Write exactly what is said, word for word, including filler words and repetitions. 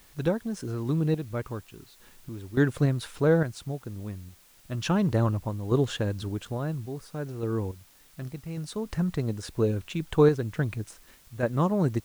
The darkness is illuminated by torches, whose weird flames flare and smoke in the wind, and shine down upon the little sheds which line both sides of the road, and contain so tempting a display of cheap toys and trinkets that not only the